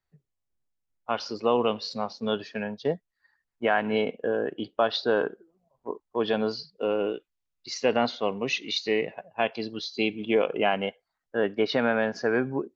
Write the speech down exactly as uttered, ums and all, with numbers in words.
haksızlığa uğramışsın aslında düşününce. Yani e, ilk başta hocanız e, bir siteden sormuş. İşte herkes bu siteyi biliyor. Yani e, geçememenin sebebi bu,